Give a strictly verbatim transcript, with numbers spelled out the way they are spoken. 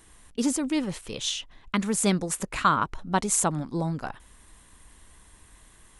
It is a river fish and resembles the carp but is somewhat longer.